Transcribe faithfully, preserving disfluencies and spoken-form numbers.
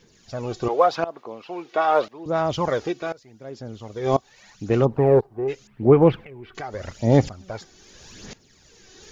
A nuestro WhatsApp, consultas, dudas o recetas, si entráis en el sorteo de lotes de huevos Euskaber, ¿eh? Fantástico.